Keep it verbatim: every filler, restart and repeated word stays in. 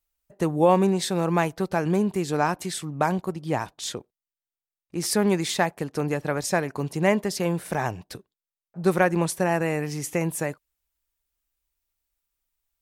Sette uomini sono ormai totalmente isolati sul banco di ghiaccio. Il sogno di Shackleton di attraversare il continente si è infranto. Dovrà dimostrare resistenza e